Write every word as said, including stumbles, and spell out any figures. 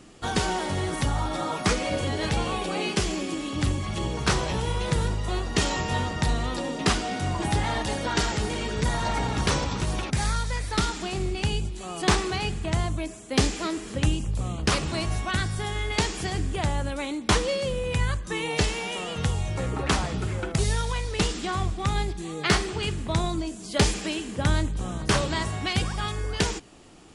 Complete if we try to live together and be happy. You and me, you're one, and we've only just begun. So let's make a